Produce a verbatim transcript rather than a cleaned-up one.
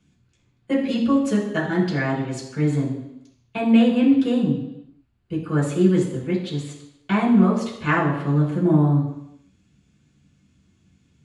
The people took the hunter out of his prison and made him king, because he was the richest and most powerful of them all.